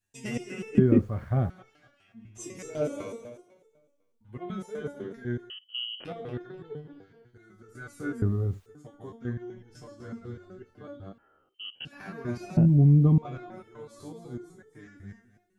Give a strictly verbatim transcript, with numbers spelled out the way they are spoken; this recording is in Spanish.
Ajá. Sí, claro. Bueno, es eso, que, claro, desde hace poco tengo un visor de realidad virtual. Claro, es un mundo maravilloso desde que